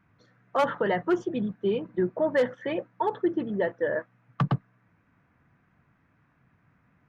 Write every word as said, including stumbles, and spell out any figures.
offre la possibilité de converser entre utilisateurs.